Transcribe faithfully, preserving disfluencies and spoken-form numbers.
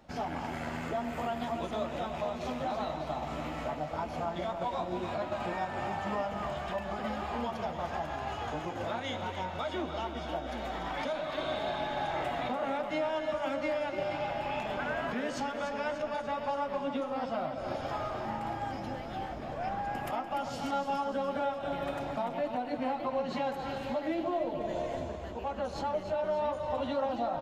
Sama yang ukurannya untuk contoh sebelas juta pada saat saya dengan tujuan memberi uang tambahan untuk lari maju lapiskan. Perhatian, perhatian disampaikan kepada para pengunjuk rasa atas nama undang-undang kami dari pihak kepolisian menghimbau kepada saudara pengunjuk rasa